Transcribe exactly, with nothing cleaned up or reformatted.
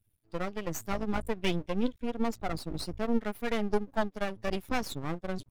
Electoral del Estado más de veinte mil firmas para solicitar un referéndum contra el tarifazo al transporte.